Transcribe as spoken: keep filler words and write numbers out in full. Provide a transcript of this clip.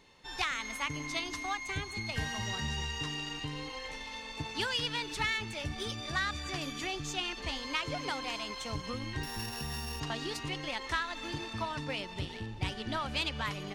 Diamonds I can change four times a day if I want to. You even trying to eat lobster and drink champagne. Now you know that ain't your groove. Cause you strictly a collard green cornbread baby. Now you know if anybody knows.